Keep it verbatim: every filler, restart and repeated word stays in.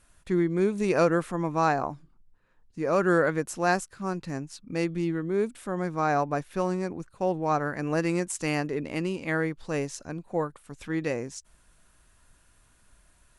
To remove the odor from a vial. The odor of its last contents may be removed from a vial by filling it with cold water and letting it stand in any airy place uncorked for three days.